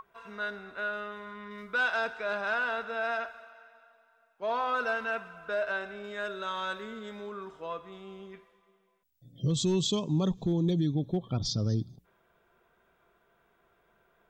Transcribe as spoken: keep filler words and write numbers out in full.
من أنبأك هذا قال نبأني العليم الخبير xusuuso markuu nebigu ku qarsaday